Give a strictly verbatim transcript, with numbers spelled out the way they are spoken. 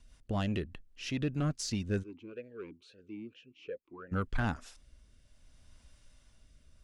Blinded, she did not see that the jutting ribs of the ancient ship were in her path.